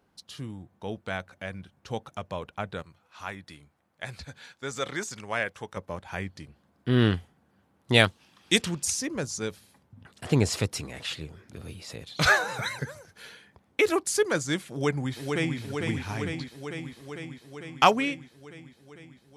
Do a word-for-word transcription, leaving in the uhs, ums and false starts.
to go back and talk about Adam hiding. And there's a reason why I talk about hiding. Mm. Yeah. It would seem as if... I think it's fitting, actually, the way you said it. It would seem as if when we when we, when we, we hide, when we, when we, when we, are we...